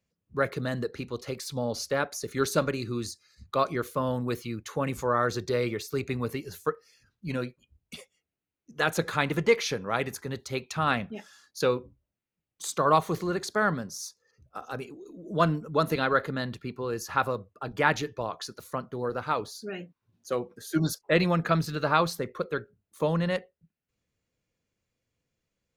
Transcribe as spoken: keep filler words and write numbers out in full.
recommend that people take small steps. If you're somebody who's got your phone with you twenty-four hours a day, you're sleeping with it, you know, that's a kind of addiction, right? It's going to take time. Yeah. So start off with little experiments. Uh, I mean, one one thing I recommend to people is have a, a gadget box at the front door of the house. Right. So as soon as anyone comes into the house, they put their phone in it.